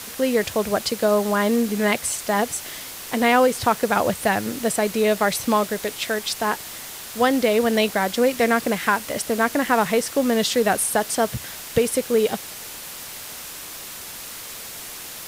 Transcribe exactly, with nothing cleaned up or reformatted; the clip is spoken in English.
You're told what to go and when, the next steps. And I always talk about with them this idea of our small group at church, that one day when they graduate, they're not going to have this. They're not going to have a high school ministry that sets up basically a